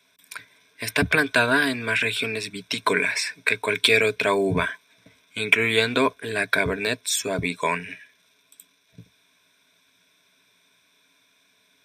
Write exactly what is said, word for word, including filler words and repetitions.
Está plantada en más regiones vitícolas que cualquier otra uva, incluyendo la Cabernet Sauvignon.